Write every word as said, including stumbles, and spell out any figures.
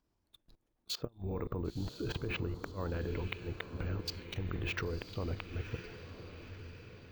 Some water pollutants, especially chlorinated organic compounds, can be destroyed sonically.